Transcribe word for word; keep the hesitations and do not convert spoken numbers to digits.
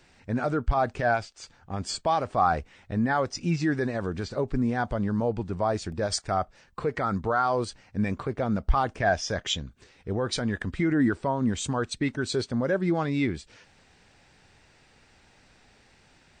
and other podcasts on Spotify. And now it's easier than ever. Just open the app on your mobile device or desktop, click on Browse, and then click on the podcast section. It works on your computer, your phone, your smart speaker system, whatever you want to use.